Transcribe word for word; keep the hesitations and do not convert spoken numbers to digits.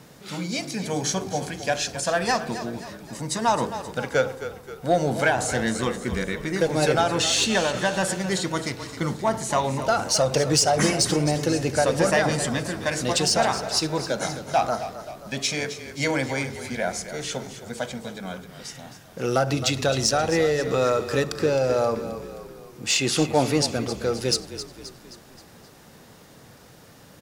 Tu intri într-o ușor conflict chiar și cu salariatul, cu, cu funcționarul, pentru că omul vrea să rezolvi cât de repede, cât funcționarul și el ar vrea, dar se gândește poate că nu poate sau nu. Da, sau trebuie să aibă instrumentele de care vorbeam. Sau trebuie să aibă instrumentele pe care se poate opera. Sigur că da. Da. da. Deci e o nevoie firească și o voi face în continuare de asta. La digitalizare, bă, cred că, și sunt convins pentru că vezi